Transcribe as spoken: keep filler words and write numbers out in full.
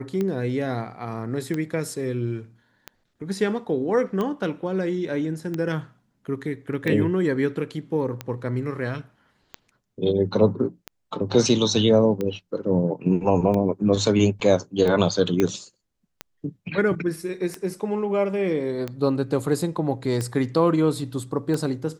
coworking, ahí a, a- no sé si ubicas el, creo que se llama Cowork, ¿no? Tal cual ahí, ahí en Sendera. Creo que, creo que hay Eh, uno y había otro aquí por, por Camino Real. eh, creo que, creo que sí los he llegado a ver, pero no, no, no, no sé bien qué ha- llegan a hacer ellos. Bueno, pues e- es, es como un lugar de donde te ofrecen como que escritorios y tus propias salitas